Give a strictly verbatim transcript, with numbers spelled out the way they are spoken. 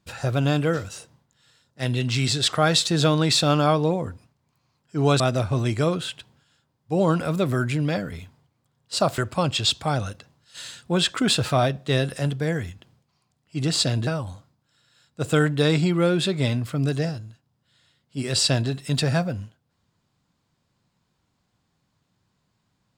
heaven and earth, and in Jesus Christ, his only Son, our Lord, who was by the Holy Ghost born of the Virgin Mary, suffered Pontius Pilate, was crucified, dead, and buried. He descended to hell. The third day he rose again from the dead. He ascended into heaven